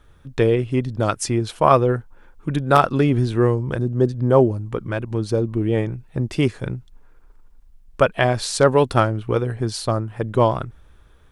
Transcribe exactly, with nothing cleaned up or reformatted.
day he did not see his father, who did not leave his room and admitted no one but Mademoiselle Bourienne and Tikhon, but asked several times whether his son had gone.